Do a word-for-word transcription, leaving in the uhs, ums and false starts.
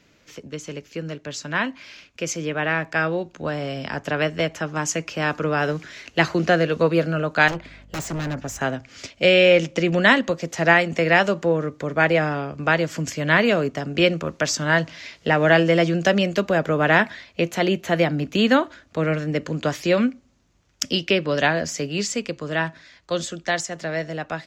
de selección del personal que se llevará a cabo pues a través de estas bases que ha aprobado la Junta del Gobierno local la semana pasada. El tribunal pues que estará integrado por, por varias, varios funcionarios y también por personal laboral del ayuntamiento pues aprobará esta lista de admitidos por orden de puntuación y que podrá seguirse y que podrá consultarse a través de la página